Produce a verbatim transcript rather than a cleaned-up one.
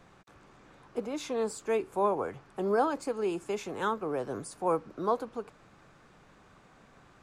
Addition is straightforward, and relatively efficient algorithms for multiplication